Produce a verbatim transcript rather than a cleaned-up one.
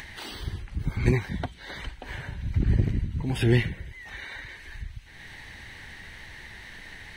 Miren cómo se ve.